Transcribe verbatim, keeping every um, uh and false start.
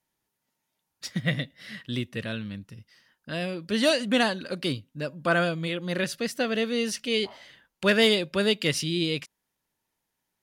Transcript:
Literalmente. Eh, pues yo, mira, ok, para mi, mi respuesta breve es que puede, puede que sí